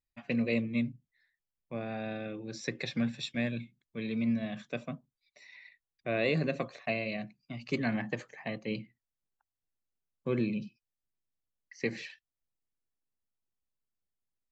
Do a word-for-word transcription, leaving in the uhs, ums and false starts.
عارف إنه جاي منين. و... والسكة شمال في شمال واليمين اختفى. فإيه هدفك في الحياة يعني؟ احكي لي عن أهدافك في الحياة إيه؟ قول لي. كسفش.